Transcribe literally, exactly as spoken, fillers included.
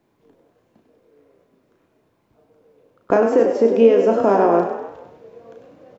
концерт сергея захарова